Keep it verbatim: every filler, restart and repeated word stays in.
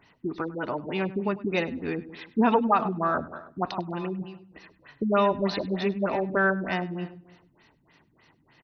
super little. You know, I think once you get into it, you have a lot more autonomy. You know, as, as you get older and